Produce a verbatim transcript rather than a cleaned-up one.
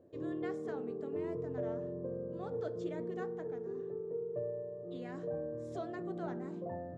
自分らしさを認められたならもっと気楽だったかな。いや、そんなことはない。